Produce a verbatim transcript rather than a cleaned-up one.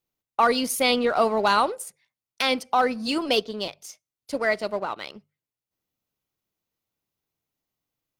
Are you saying you're overwhelmed? And are you making it to where it's overwhelming?